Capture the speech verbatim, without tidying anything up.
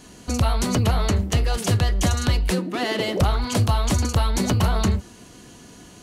Bum bum, there goes the bed, I make you ready. Bum bum bum bum.